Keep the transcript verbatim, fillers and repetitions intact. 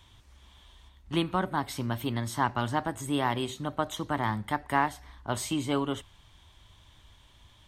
L'import màxim a finançar pels àpats diaris no pot superar en cap cas els sis euros.